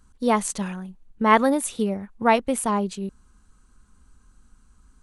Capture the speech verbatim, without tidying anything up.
Yes, darling. Madeline is here, right beside you.